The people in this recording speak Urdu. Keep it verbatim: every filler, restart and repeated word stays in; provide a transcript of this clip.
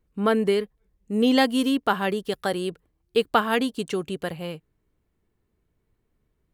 مندر نیلاگیری پہاڑی کے قریب ایک پہاڑی کی چوٹی پر ہے۔